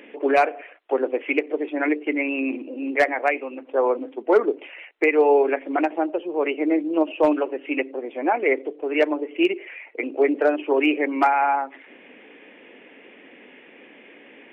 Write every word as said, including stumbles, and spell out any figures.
popular, pues los desfiles profesionales tienen un gran arraigo en nuestro, en nuestro pueblo, pero la Semana Santa, sus orígenes no son los desfiles profesionales. Estos, podríamos decir, encuentran su origen más